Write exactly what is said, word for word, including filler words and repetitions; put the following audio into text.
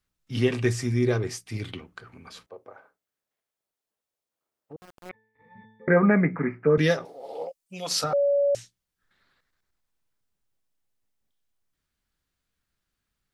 Y él decide ir a vestirlo, cabrón, a su papá. Era una microhistoria, oh, no sabes.